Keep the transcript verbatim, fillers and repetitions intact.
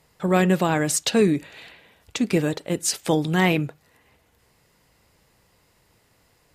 coronavirus two, to give it its full name.